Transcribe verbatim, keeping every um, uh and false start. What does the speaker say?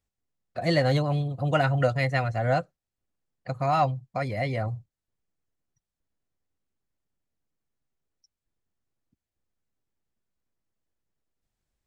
Ý là nội dung ông ông có làm không được hay sao mà sợ rớt? Có khó không, có dễ gì không?